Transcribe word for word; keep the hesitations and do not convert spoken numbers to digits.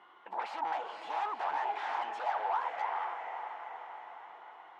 不是每天都能看见我的。